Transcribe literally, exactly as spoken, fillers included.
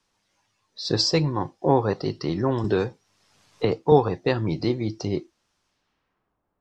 Ce segment aurait été long de et aurait permis d'éviter